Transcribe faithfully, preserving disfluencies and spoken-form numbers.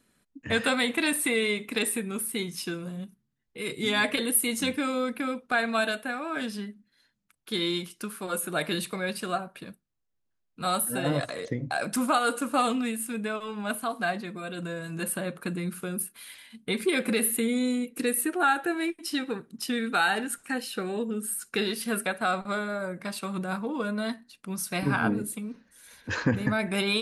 Eu também cresci, cresci no sítio, né? E, e é aquele sítio que o, que o pai mora até hoje. Que, que tu fosse lá, que a gente comeu tilápia. Nossa, Ah, é- sim. é- tu fala, tu falando isso me deu uma saudade agora da- dessa época da infância. Enfim, eu cresci, cresci lá também, tipo, tive vários cachorros, que a gente resgatava cachorro da rua, né? Tipo uns ferrados, Uhum. assim, bem magrinhos.